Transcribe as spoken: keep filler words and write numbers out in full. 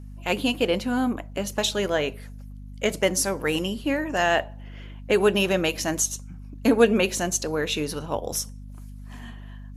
I can't get into them, especially like it's been so rainy here that it wouldn't even make sense. It wouldn't make sense to wear shoes with holes.